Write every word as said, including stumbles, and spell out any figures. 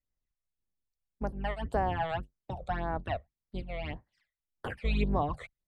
มันน่าจะออกมาแบบยังไงอะครีมเหรอ